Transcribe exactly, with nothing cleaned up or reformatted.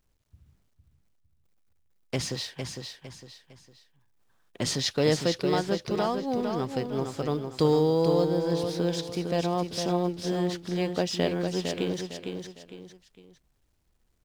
Essas, essas, essas, essas. Essa escolha foi tomada por alguns, não, foi, não foram todas as pessoas que tiveram a opção de escolher quais eram os destinos.